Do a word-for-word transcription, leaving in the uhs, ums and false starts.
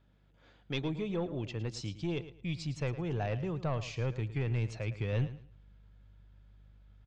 美国约有五成的企业预计在未来六到十二个月内裁员。